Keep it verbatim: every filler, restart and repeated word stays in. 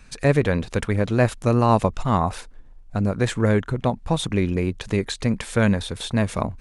It's evident that we had left the lava path, and that this road could not possibly lead to the extinct furnace of Snæfell.